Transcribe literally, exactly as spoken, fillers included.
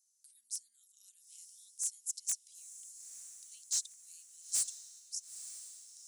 crimson of autumn had long since disappeared, bleached away by the storms.